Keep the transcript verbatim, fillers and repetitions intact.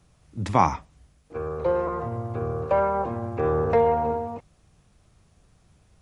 Dva.